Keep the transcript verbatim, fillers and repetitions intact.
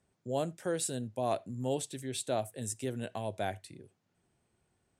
One person bought most of your stuff and has given it all back to you.